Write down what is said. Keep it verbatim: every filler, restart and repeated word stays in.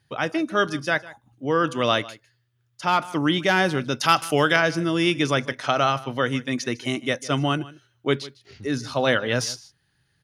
I think Herb's exact words were like, top three guys or the top four guys in the league is like the cutoff of where he thinks they can't get someone, which is hilarious.